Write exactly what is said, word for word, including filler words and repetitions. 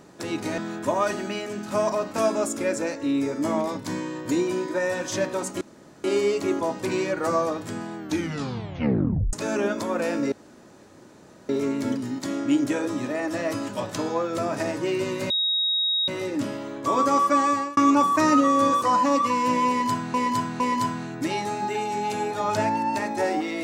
Vagy mintha a tavasz keze írna még verset az égi papírra. Öröm a remény, mint gyönyrenek a Tolla hegyén. Oda fenn a fenyőfa hegyén, mindig a legtetején.